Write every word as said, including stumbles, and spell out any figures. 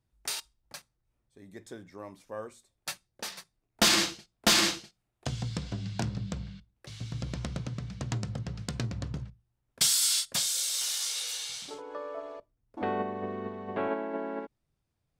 So you get to the drums first.